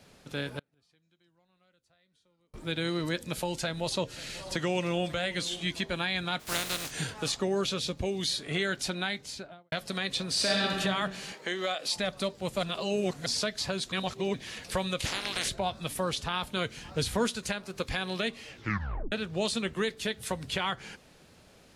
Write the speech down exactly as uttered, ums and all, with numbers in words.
They, they seem to be running out of time, so they do. We're waiting the full-time whistle to go in our own bag as you keep an eye on that, Brendan. The scores, I suppose, here tonight. Uh, we have to mention Sam Carr, who uh, stepped up with an oh six. His goal from the penalty spot in the first half. Now, his first attempt at the penalty, it wasn't a great kick from Carr.